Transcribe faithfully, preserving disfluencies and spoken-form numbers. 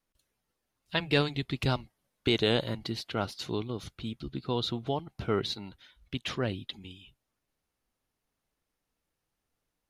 I'm going to become bitter and distrustful of people because one person betrayed me.